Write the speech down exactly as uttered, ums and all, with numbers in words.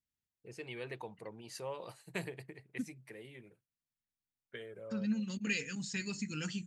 Ese nivel de compromiso es increíble. Esto Pero tiene un nombre, es un sesgo psicológico.